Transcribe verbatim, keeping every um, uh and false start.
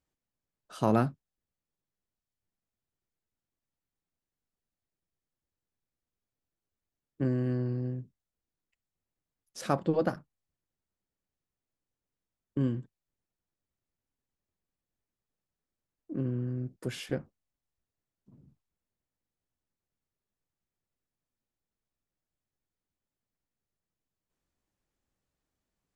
好了，嗯，差不多大。嗯嗯，不是。